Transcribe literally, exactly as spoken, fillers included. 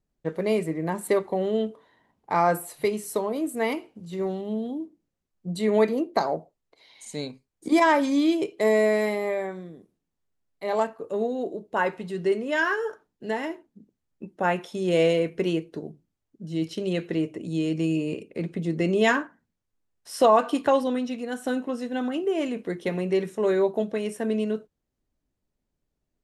japonês, ele nasceu com as feições, né, de um de um oriental. Sim. E aí, é, ela, o, o pai pediu D N A, né? O pai que é preto, de etnia preta, e ele, ele pediu D N A, só que causou uma indignação, inclusive, na mãe dele, porque a mãe dele falou: eu acompanhei essa menina